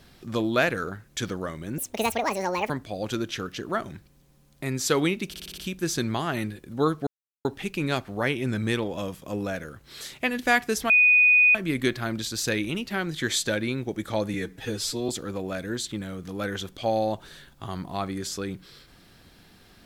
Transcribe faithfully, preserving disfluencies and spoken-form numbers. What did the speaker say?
the letter to the Romans. Because that's what it was. It was a letter from Paul to the church at Rome. And so we need to keep this in mind. We're, we're, we're picking up right in the middle of a letter. And in fact, this might might be a good time just to say, anytime that you're studying what we call the epistles or the letters, you know, the letters of Paul, um, obviously,